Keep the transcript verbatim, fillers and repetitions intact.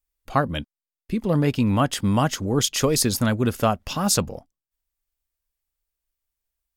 apartment, people are making much, much worse choices than I would have thought possible.